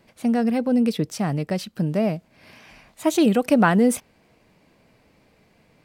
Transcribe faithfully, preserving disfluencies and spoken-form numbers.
생각을 해보는 게 좋지 않을까 싶은데 사실 이렇게 많은